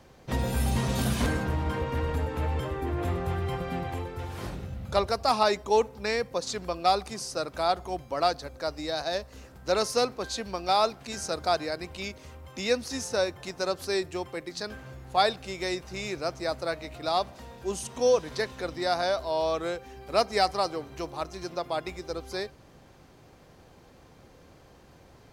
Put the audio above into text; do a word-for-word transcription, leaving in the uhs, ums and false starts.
Calcutta high court ने पश्चिम बंगाल की सरकार को बड़ा झटका दिया है। दरअसल पश्चिम बंगाल की सरकार यानी कि टीएमसी की तरफ से जो पिटीशन फाइल की गई थी रथ यात्रा के खिलाफ, उसको रिजेक्ट कर दिया है और रथ यात्रा जो जो भारतीय जनता पार्टी की तरफ से